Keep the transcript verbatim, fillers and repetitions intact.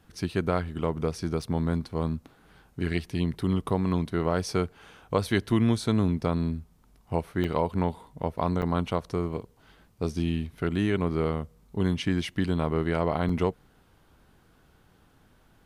Sicher da, ich glaube, das ist das Moment, wann wir richtig im Tunnel kommen und wir wissen, was wir tun müssen. Und dann hoffen wir auch noch auf andere Mannschaften, dass die verlieren oder unentschieden spielen, aber wir haben einen Job.